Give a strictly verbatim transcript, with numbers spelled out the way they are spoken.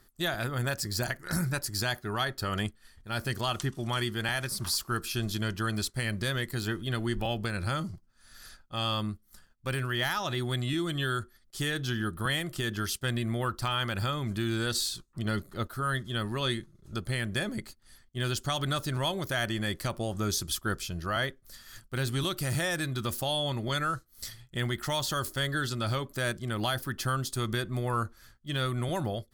Yeah, I mean, that's exactly that's exactly right, Tony. And I think a lot of people might even added some subscriptions, you know, during this pandemic because, you know, we've all been at home. Um, but in reality, when you and your kids or your grandkids are spending more time at home due to this, you know, occurring, you know, really the pandemic, you know, there's probably nothing wrong with adding a couple of those subscriptions, right? But as we look ahead into the fall and winter, and we cross our fingers in the hope that, you know, life returns to a bit more, you know, normal,